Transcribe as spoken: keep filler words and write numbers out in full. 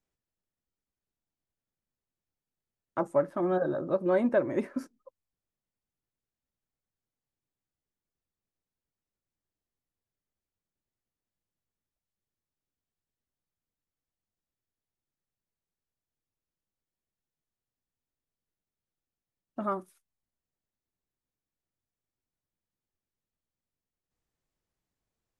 A fuerza una de las dos, no hay intermedios. Ajá.